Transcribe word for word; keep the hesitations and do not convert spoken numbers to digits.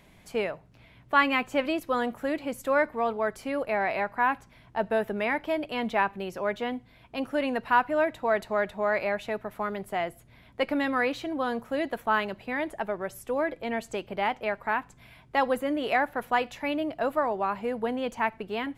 Two, flying activities will include historic World War Two era aircraft of both American and Japanese origin, including the popular Tora Tora Tora airshow performances. The commemoration will include the flying appearance of a restored Interstate Cadet aircraft that was in the air for flight training over Oahu when the attack began